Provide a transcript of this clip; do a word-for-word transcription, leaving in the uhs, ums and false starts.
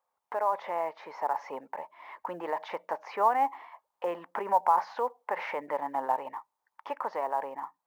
però c'è, ci sarà sempre, quindi l'accettazione è il primo passo per scendere nell'arena. Che cos'è l'arena?